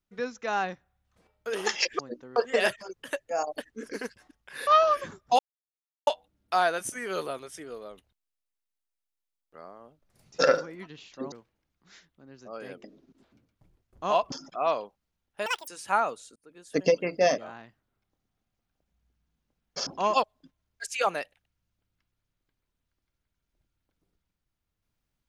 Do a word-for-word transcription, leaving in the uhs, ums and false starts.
this guy. Yeah. Oh, no. oh, oh. Alright, let's leave it alone. Let's leave it alone. Bro. Dude, wait, you're just strong when there's a oh, yeah. Oh. Oh. Oh. Hey, it's his house. Look at his the K K K. Guy. Oh. Oh. Let's see on that.